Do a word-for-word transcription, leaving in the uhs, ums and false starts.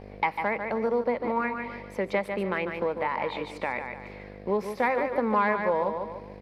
effort a little bit more, so just be mindful of that as you start. We'll start with the marble